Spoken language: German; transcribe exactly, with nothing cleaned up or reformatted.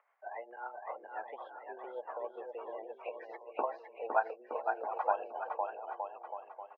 einer, einer Richtlinie vorgesehenen Ex-Post-Evaluierung voll, voll, voll, voll, voll.